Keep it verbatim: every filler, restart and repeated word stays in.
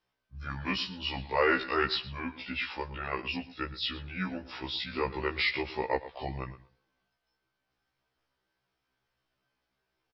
Wir müssen so bald als möglich von der Subventionierung fossiler Brennstoffe abkommen.